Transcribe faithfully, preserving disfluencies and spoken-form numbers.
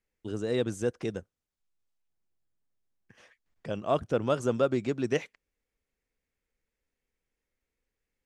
الغذائيه بالذات كده. كان اكتر مخزن بقى بيجيب لي ضحك.